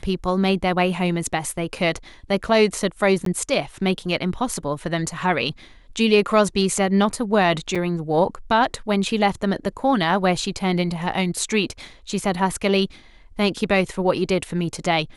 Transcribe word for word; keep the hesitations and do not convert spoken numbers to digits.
People made their way home as best they could. Their clothes had frozen stiff, making it impossible for them to hurry. Julia Crosby said not a word during the walk, but when she left them at the corner where she turned into her own street, she said huskily, "Thank you both for what you did for me today.